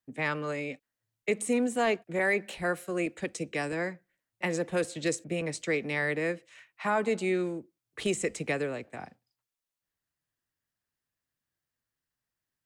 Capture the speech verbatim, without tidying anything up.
family. It seems like very carefully put together as opposed to just being a straight narrative. How did you piece it together like that?